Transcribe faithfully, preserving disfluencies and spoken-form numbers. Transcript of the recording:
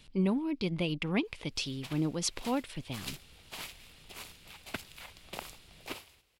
nor did they drink the tea when it was poured for them.